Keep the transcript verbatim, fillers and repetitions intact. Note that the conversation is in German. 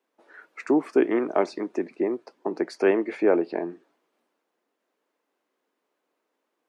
stufte ihn als intelligent und extrem gefährlich ein.